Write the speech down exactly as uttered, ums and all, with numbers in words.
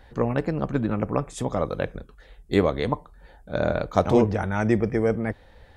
ප්‍රමාණයකින් අපිට දිනන්න පුළුවන් කිසිම කරදරයක් නැතු. ඒ වගේම කතෝ ජනාධිපතිවරණ